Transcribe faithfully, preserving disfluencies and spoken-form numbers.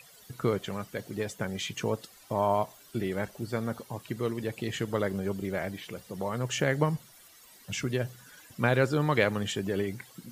kölcsönadták ugye Stanisicsot a Leverkusennek, akiből ugye később a legnagyobb rivális lett a bajnokságban. És ugye már az önmagában is egy elég